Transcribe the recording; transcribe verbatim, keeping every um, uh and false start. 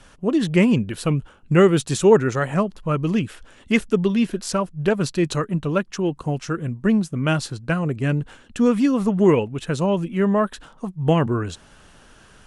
What is gained if some nervous disorders are helped by belief? If the belief itself devastates our intellectual culture and brings the masses down again to a view of the world which has all the earmarks of barbarism?